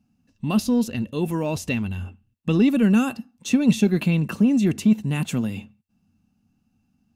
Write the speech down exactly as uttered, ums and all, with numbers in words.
Muscles and overall stamina. Believe it or not, chewing sugarcane cleans your teeth naturally.